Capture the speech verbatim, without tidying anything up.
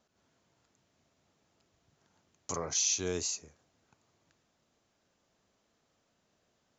прощайся